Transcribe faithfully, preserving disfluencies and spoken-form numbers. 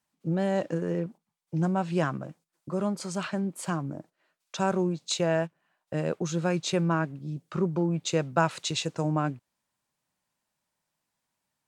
My y, namawiamy, gorąco zachęcamy. Czarujcie, y, używajcie magii, próbujcie, bawcie się tą magią.